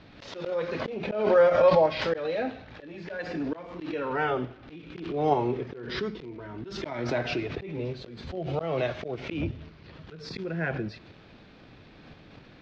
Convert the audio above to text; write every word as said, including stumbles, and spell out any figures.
So they're like the king cobra of Australia, and these guys can roughly get around eight feet long if they're a true king brown. This guy is actually a pygmy, so he's full grown at four feet. Let's see what happens.